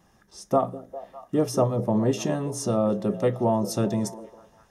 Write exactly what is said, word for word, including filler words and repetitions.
Start. You have some information, uh, the background settings.